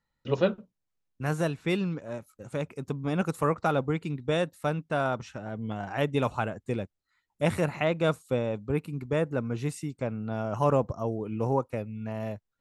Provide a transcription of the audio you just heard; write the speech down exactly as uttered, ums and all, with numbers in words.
له فيلم. نزل فيلم آه، فاك... انت بما انك اتفرجت على بريكنج باد فانت مش ه- م- عادي لو حرقت لك اخر حاجة في بريكنج باد لما جيسي كان آه، هرب او اللي هو كان